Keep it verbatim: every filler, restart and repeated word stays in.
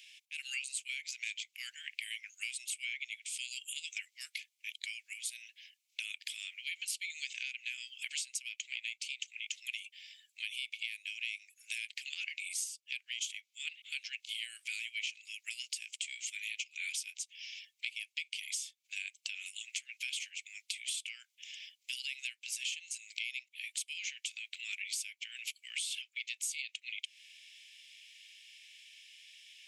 Adam Rosenswag is a managing partner at Gehring and Rosenswag, and you can follow all of their work at go rosen dot com. Now, we've been speaking with Adam now ever since about twenty nineteen, twenty twenty, when he began noting that commodities had reached a one hundred year valuation low relative to financial assets, making a big case that uh, long-term investors want to start building their positions and gaining exposure to the commodity sector. And of course, we did see in twenty twenty